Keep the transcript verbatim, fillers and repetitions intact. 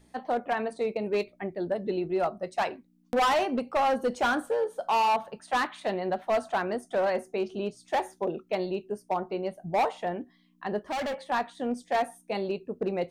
third trimester, you can wait until the delivery of the child. Why? Because the chances of extraction in the first trimester, especially stressful, can lead to spontaneous abortion, and the third extraction stress can lead to premature